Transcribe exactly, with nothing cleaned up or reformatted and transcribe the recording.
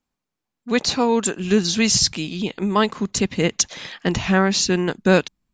Witold Luzzwisky, Michael Tippett and Harrison Burton.